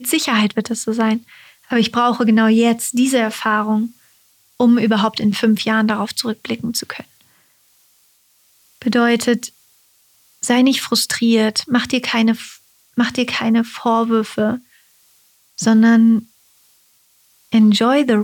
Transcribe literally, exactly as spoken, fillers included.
Mit Sicherheit wird das so sein. Aber ich brauche genau jetzt diese Erfahrung, um überhaupt in fünf Jahren darauf zurückblicken zu können. Bedeutet, sei nicht frustriert, mach dir keine, mach dir keine Vorwürfe, sondern enjoy the